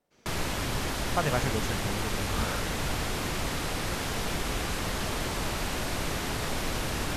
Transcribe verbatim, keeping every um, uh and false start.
Fate pace col cento.